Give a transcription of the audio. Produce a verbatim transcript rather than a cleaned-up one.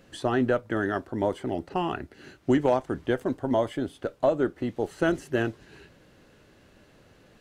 signed up during our promotional time. We've offered different promotions to other people since then.